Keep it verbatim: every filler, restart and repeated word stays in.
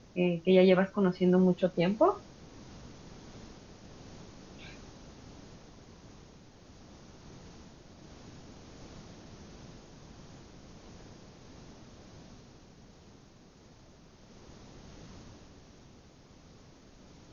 eh, que ya llevas conociendo mucho tiempo?